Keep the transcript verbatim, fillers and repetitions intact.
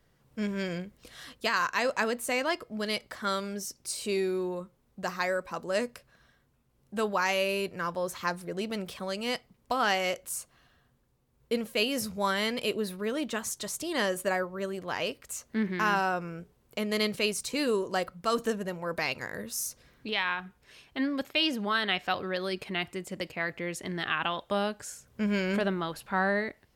Mm-hmm. Yeah, I, I would say, like, when it comes to the High Republic, the Y A novels have really been killing it, but in phase one, it was really just Justina's that I really liked. Mm-hmm. Um, and then in phase two, like, both of them were bangers. Yeah. And with phase one, I felt really connected to the characters in the adult books mm-hmm. for the most part.